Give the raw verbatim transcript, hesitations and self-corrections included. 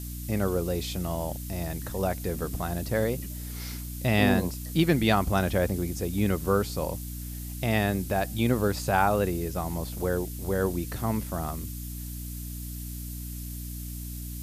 interrelational and collective or planetary. And mm. even beyond planetary, I think we could say universal. And that universality is almost where where we come from.